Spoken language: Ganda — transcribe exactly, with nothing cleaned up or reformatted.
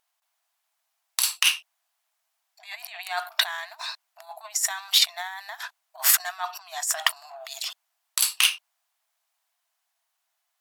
Ebyobiri byakutaano bw'okubisaamu kinaana ofuna makumi asatu mu bbiri.